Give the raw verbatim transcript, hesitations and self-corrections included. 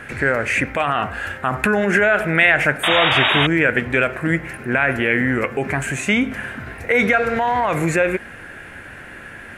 que je suis pas un, un plongeur, mais à chaque fois que j'ai couru avec de la pluie, là, il n'y a eu aucun souci. Également, vous avez